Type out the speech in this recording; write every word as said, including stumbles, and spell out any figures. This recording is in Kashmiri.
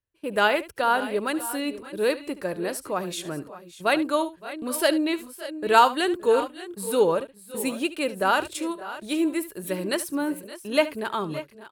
ہدایت کار یِمن سۭتۍ رٲبطہٕ کرنس خواہش مند، وونہِ گوٚو مُصنِف راولن کوٚر زور زِ یہِ کِردار چھُ یِہنٛدِس ذہنس منٛز لیکھنہٕ آمُت۔